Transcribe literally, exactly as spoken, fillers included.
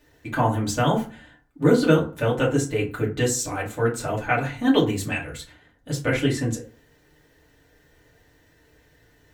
he called himself, Roosevelt felt that the state could decide for itself how to handle these matters, especially since